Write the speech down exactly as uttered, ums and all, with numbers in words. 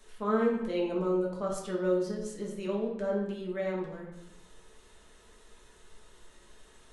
Fine thing among the cluster roses is the old Dundee rambler.